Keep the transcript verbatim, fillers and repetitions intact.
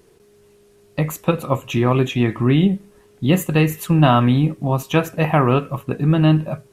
Experts of geology agree: yesterday's tsunami was just a herald of the imminent